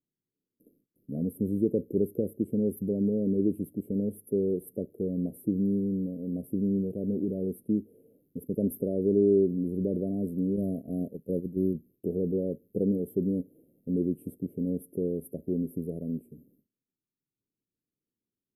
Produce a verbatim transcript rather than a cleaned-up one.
Já musím říct, že ta turecká zkušenost byla moje největší zkušenost s tak masivním, masivní mimořádnou událostí. My jsme tam strávili zhruba dvanáct dní a, a opravdu tohle byla pro mě osobně největší zkušenost s takovou misí v zahraničí.